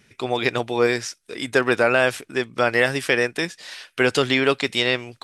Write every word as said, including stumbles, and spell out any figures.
como que no puedes interpretarla de, de maneras diferentes, pero estos libros que tienen